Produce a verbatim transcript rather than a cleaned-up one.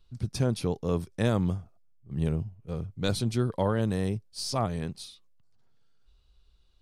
potential of M, you know, uh, messenger R N A science